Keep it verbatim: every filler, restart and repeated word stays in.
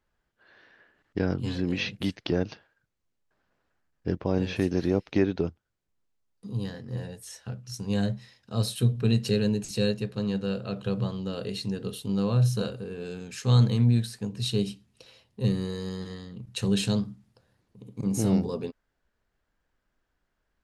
Ya Yani bizim iş evet. git gel. Hep aynı Evet. şeyleri yap geri dön. Yani evet haklısın. Yani az çok böyle çevrende ticaret yapan ya da akrabanda, eşinde, dostunda varsa e, şu an en büyük sıkıntı şey e, çalışan insan Hmm. bulabilmek.